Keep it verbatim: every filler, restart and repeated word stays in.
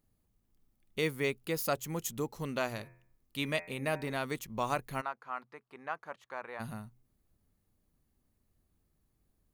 ਇਹ ਵੇਖ ਕੇ ਸੱਚਮੁੱਚ ਦੁੱਖ ਹੁੰਦਾ ਹੈ ਕਿ ਮੈਂ ਇਨ੍ਹਾਂ ਦਿਨਾਂ ਵਿੱਚ ਬਾਹਰ ਖਾਣਾ ਖਾਣ 'ਤੇ ਕਿੰਨਾ ਖ਼ਰਚ ਕਰ ਰਿਹਾ ਹਾਂ।